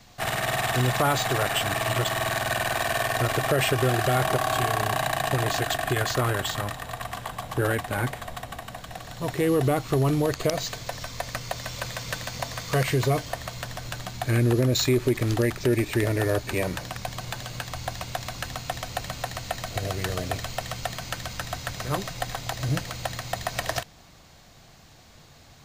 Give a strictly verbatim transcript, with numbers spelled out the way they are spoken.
in the fast direction. Just let the pressure build back up to twenty-six P S I or so. Be right back. Okay, we're back for one more test. Pressure's up, and we're going to see if we can break thirty-three hundred R P M. Whenever you're ready. No? Mm-hmm.